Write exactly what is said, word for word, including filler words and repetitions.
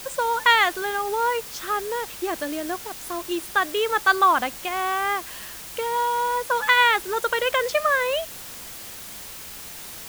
โซแอดเลยนะเว้ยฉันน่ะอยากจะเรียนเรื่องแบบ South East Study มาตลอดอะแกแกโซแอดเราจะไปด้วยกันใช่ไหม